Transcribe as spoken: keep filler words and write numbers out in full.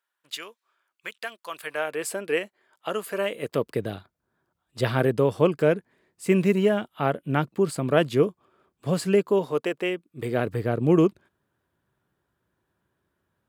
ᱡᱳ ᱢᱤᱫᱴᱟᱝ ᱠᱚᱱᱯᱷᱮᱰᱟᱨᱮᱥᱚᱱ ᱨᱮ ᱟᱹᱨᱩᱯᱷᱮᱨᱟᱭ ᱮᱛᱚᱦᱚᱵ ᱠᱮᱫᱟ, ᱡᱟᱦᱟᱸ ᱨᱮᱫᱚ ᱦᱳᱞᱠᱟᱨ, ᱥᱤᱱᱫᱷᱤᱨᱤᱭᱟ ᱟᱨ ᱱᱟᱜᱽᱯᱩᱨ ᱥᱟᱢᱨᱟᱡᱽᱡᱚ ᱵᱷᱳᱸᱥᱞᱮ ᱠᱚ ᱦᱚᱛᱮᱛᱮ ᱵᱷᱮᱜᱟᱨ ᱵᱷᱮᱜᱟᱨ ᱢᱩᱲᱩᱛ